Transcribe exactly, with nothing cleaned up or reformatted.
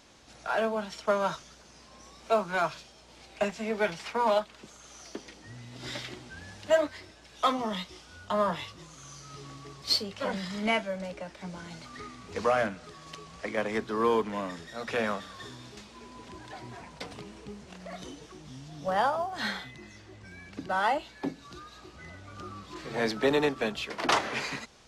I don't want to throw up. Oh, God. I think I'm going to throw up. No, I'm all right. I'm all right. She can oh. never make up her mind. Hey, Brian, I got to hit the road, man. Okay, on. Well, goodbye. It has been an adventure.